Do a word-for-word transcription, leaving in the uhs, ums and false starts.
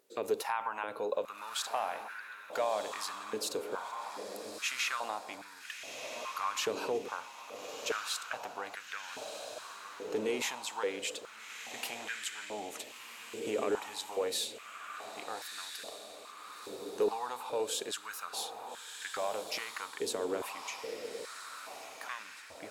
of the tabernacle of the Most High. God is in the midst of her. She shall not be moved. God shall help her just at the break of dawn. The nations raged, the kingdoms were moved. He uttered his voice, the earth melted. The Lord of hosts is with us. The God of Jacob is our refuge.